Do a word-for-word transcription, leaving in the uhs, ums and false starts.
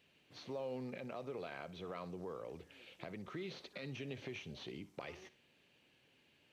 Sloan and other labs around the world have increased engine efficiency by